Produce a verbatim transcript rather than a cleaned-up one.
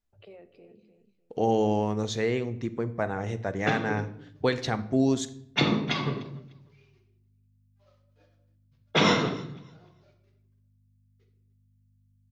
Ok, ok. O no sé, un tipo de empanada vegetariana. O el champús.